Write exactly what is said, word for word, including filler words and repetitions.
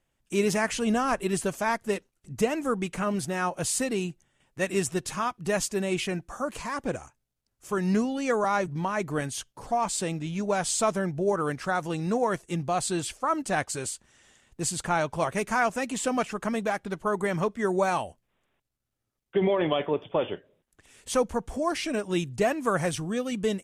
It is actually not. It is the fact that Denver becomes now a city that is the top destination per capita for newly arrived migrants crossing the U S southern border and traveling north in buses from Texas. This is Kyle Clark. Hey, Kyle, thank you so much for coming back to the program. Hope you're well. Good morning, Michael. It's a pleasure. So proportionately, Denver has really been